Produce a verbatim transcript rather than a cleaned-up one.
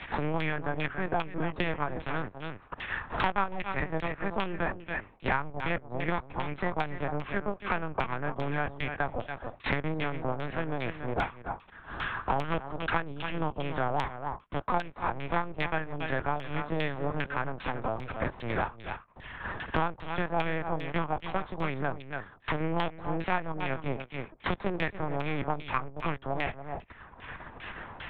상무위원장이 해당 의제에 관해서는 하방의 제대로 훼손된 양국의 무역 경제 관계를 회복하는 방안을 논의할 수 있다고 재민연구원은 설명했습니다. 어느 북한 이주노동자와 북한 관광 개발 문제가 의제에 오를 가능성도 언급했습니다. 또한 국제사회에서 우려가 커지고 있는 북러 군사 협력이 푸틴 대통령이 이번 방북을 통해